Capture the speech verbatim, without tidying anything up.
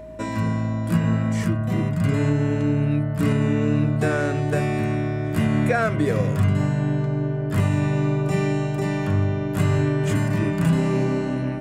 Cambio.